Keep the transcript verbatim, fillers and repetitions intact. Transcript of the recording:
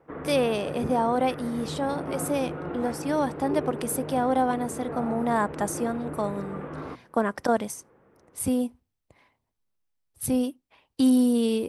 Este es de ahora y yo ese lo sigo bastante porque sé que ahora van a hacer como una adaptación con, con actores. Sí, sí. Y